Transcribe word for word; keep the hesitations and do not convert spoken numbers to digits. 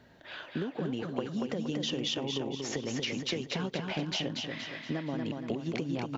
如果你唯一的应税收入是领取最高的 pension， 那么你不一定要把